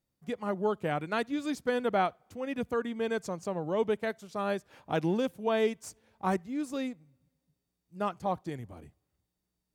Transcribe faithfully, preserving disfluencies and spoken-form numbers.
get my workout. And I'd usually spend about twenty to thirty minutes on some aerobic exercise. I'd lift weights. I'd usually not talk to anybody.